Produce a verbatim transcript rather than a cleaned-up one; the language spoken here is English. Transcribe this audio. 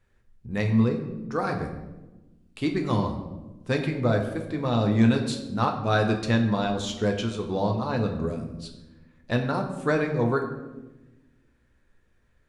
namely driving, keeping on, thinking by fifty-mile units, not by the ten-mile stretches of Long Island runs, and not fretting over